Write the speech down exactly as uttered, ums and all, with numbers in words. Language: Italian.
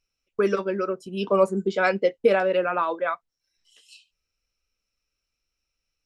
quello che loro ti dicono semplicemente per avere la laurea.